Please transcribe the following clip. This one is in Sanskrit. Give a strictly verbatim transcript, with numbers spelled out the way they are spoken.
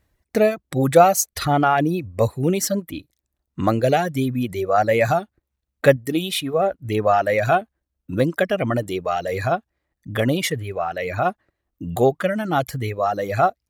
अत्र पूजास्थानानि बहूनि सन्ति मङ्गलादेवीदेवालयः, कद्रीशिवदेवालयः, वेङ्कटरमणदेवालयः, गणेशदेवालयः, गोकर्णनाथदेवालयः